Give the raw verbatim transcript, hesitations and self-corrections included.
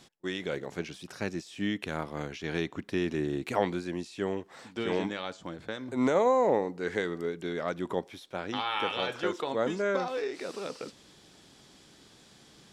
Oui, Greg, en fait, je suis très déçu car euh, j'ai réécouté les quarante-deux émissions de ont... Génération F M. Non, de, de Radio Campus Paris. Ah, Radio Campus Paris, quatre-vingt-treize.